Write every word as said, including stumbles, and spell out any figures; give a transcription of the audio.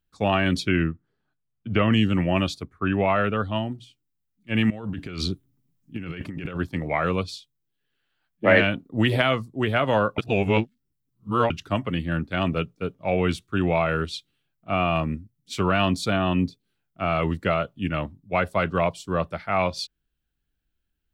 clients who don't even want us to pre-wire their homes anymore because, you know, they can get everything wireless. Right. And we have we have our little company here in town that that always pre-wires um, surround sound. Uh, we've got, you know, Wi-Fi drops throughout the house.